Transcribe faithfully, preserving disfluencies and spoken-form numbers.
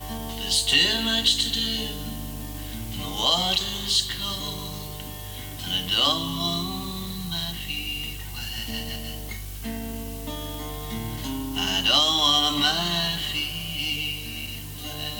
There's too much to do, and the water's cold, and I don't want my feet wet. I don't want my feet wet.